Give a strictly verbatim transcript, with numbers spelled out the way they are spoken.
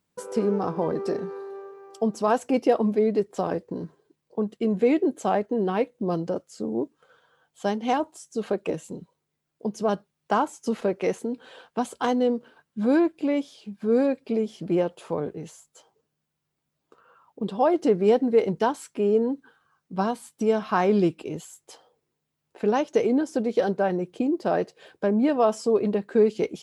Das Thema heute. Und zwar, es geht ja um wilde Zeiten. Und in wilden Zeiten neigt man dazu, sein Herz zu vergessen. Und zwar das zu vergessen, was einem wirklich, wirklich wertvoll ist. Und heute werden wir in das gehen, was dir heilig ist. Vielleicht erinnerst du dich an deine Kindheit. Bei mir war es so in der Kirche. Ich